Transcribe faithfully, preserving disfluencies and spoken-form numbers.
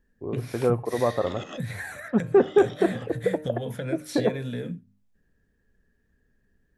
وسجل الكروب عطرمت. طب هو فنان شير الليل.